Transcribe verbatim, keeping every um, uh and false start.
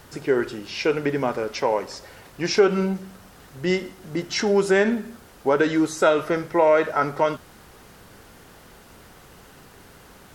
Security shouldn't be the matter of choice. You shouldn't be, be choosing whether you're self-employed and con-